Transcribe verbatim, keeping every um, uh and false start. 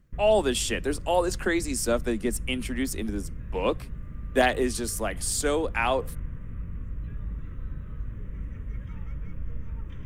all this shit. There's all this crazy stuff that gets introduced into this book that is just like so out